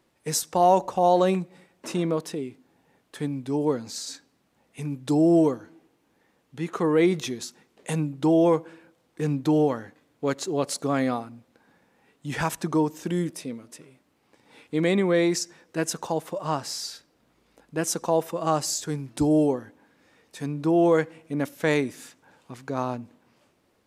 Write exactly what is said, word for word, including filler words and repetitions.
Is Paul calling Timothy to endurance? Endure. Be courageous. Endure. Endure what's, what's going on. You have to go through, Timothy. In many ways, that's a call for us. That's a call for us to endure. To endure in the faith of God.